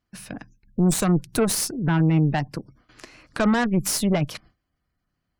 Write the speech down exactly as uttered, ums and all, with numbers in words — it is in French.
Nous sommes tous dans le même bateau. Comment vis-tu la crise?